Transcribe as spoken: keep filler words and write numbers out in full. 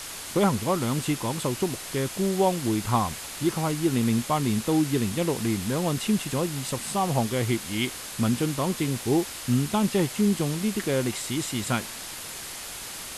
舉行咗兩次廣受矚目嘅孤汪會談，以及喺二零零八年到二零一六年兩岸簽署咗二十三項嘅協議。民進黨政府唔單止係尊重呢啲嘅歷史事實。